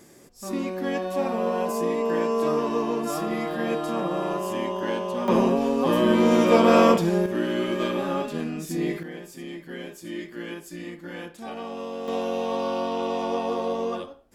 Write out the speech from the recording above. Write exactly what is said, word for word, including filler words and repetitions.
Secret tunnel, secret tunnel, secret tunnel, secret tunnel, through the mountain, through the mountain, secret, secret, secret, secret tunnel.